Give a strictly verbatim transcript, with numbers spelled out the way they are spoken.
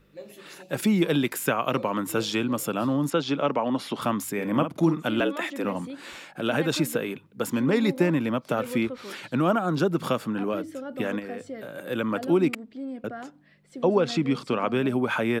في يقول لك الساعة أربعة منسجل مثلا ونسجل أربعة ونص وخمسة، يعني ما بكون قللت احترام. هلا هيدا شيء سئيل. بس من ميلي تاني اللي ما بتعرفيه إنه أنا عن جد بخاف من الوقت. يعني لما تقولي أول شيء بيخطر عبالي هو حياة